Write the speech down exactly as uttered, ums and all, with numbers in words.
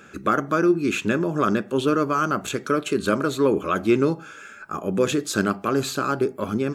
Barbaru již nemohla nepozorována překročit zamrzlou hladinu a obořit se na palisády ohněm